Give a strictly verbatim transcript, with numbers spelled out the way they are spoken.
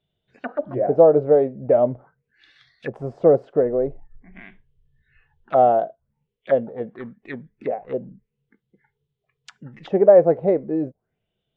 Yeah. His art is very dumb. It's sort of scriggly. Mm-hmm. Uh, and it, it, it, yeah, it. Shikadai is like, hey, is,